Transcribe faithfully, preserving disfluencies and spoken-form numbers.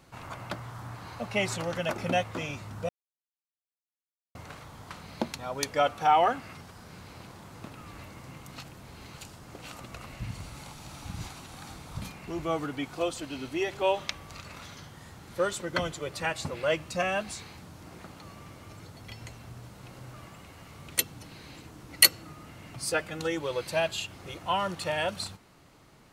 Okay, so we're going to connect the battery. Now we've got power. Move over to be closer to the vehicle. First, we're going to attach the leg tabs. Secondly, we'll attach the arm tabs.